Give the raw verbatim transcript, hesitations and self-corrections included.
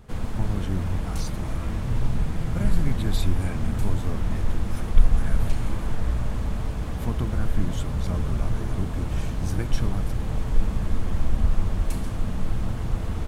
Položil ho na stôl. Prezrite si veľmi pozorne tú fotografiu. Fotografiu som vzal do ľavej ruky zväčšovať